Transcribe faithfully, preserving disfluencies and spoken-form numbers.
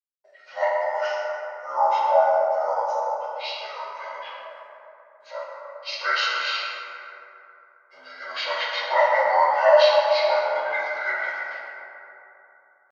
That person, very formal, very focused. They are impenetrable. That spaces in the intersections around them are impassable, so I wouldn't even hit anything.